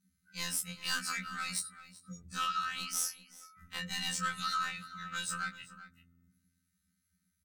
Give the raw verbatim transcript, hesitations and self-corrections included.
is the Antichrist who dies and then is revived or resurrected.